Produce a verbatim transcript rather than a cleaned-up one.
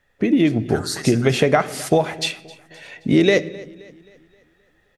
Perigo, Eu pô, não sei porque se ele vai vai chegar chegar. forte. E ele é